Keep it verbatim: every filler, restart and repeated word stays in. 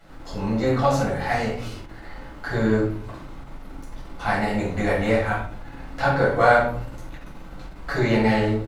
ผมยื่นข้อเสนอให้คือภายในหนึ่งเดือนนี้ครับถ้าเกิดว่าคือยังไง